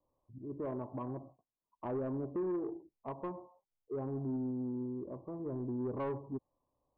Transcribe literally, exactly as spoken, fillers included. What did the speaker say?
Itu enak banget. Ayamnya tuh apa? Yang di apa? Yang di roast gitu.